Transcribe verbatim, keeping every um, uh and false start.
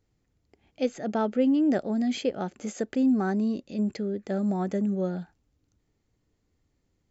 it's about bringing the ownership of disciplined money into the modern world